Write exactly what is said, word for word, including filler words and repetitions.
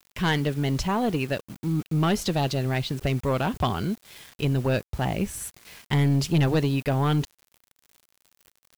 kind of mentality that m- most of our generation's been brought up on in the workplace. And, you know, whether you go on